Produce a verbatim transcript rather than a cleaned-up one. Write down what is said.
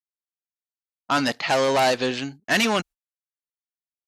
on the television. Anyone